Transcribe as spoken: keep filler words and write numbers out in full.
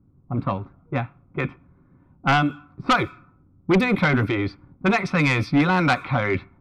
I'm told. Yeah, good. Um, so, we're doing code reviews. The next thing is you land that code,